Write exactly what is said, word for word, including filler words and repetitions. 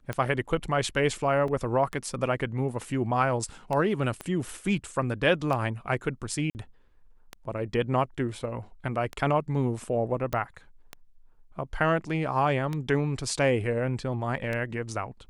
If I had equipped my space flyer with a rocket so that I could move a few miles, or even a few feet from the deadline, I could proceed. But I did not do so, and I cannot move forward or back. Apparently I am doomed to stay here until my air gives out.